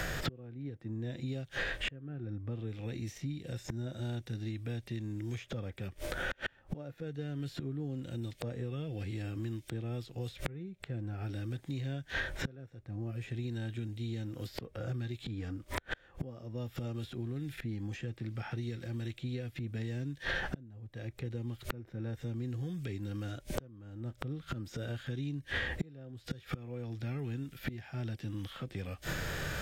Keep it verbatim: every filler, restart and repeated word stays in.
استرالية نائية شمال البر الرئيسي أثناء تدريبات مشتركة. وأفاد مسؤولون أن الطائرة وهي من طراز أوسبري كان على متنها ثلاثة وعشرين جنديا أمريكيا. وأضاف مسؤول في مشاة البحرية الأمريكية في بيان أنه تأكد مقتل ثلاثة منهم بينما تم نقل خمسة آخرين إلى مستشفى رويال داروين في حالة خطرة.